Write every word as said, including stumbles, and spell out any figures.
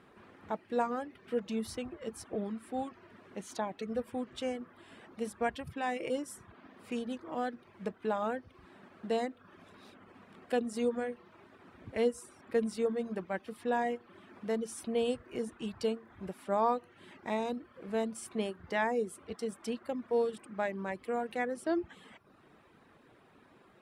A plant producing its own food is starting the food chain. This butterfly is feeding on the plant, then consumer is consuming the butterfly, then a snake is eating the frog, and when snake dies, it is decomposed by microorganism